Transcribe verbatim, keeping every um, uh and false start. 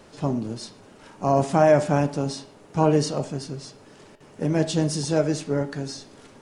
responders, our firefighters, police officers, emergency service workers,